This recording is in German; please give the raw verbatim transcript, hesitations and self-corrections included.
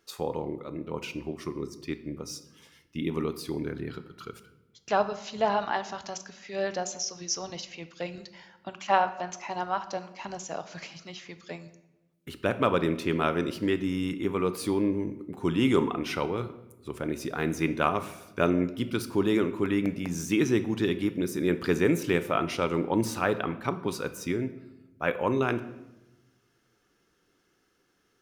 Herausforderung an deutschen Hochschulen und Universitäten, was die Evaluation der Lehre betrifft? Ich glaube, viele haben einfach das Gefühl, dass es sowieso nicht viel bringt. Und klar, wenn es keiner macht, dann kann es ja auch wirklich nicht viel bringen. Ich bleibe mal bei dem Thema. Wenn ich mir die Evaluation im Kollegium anschaue, sofern ich sie einsehen darf, dann gibt es Kolleginnen und Kollegen, die sehr, sehr gute Ergebnisse in ihren Präsenzlehrveranstaltungen on-site am Campus erzielen. Bei Online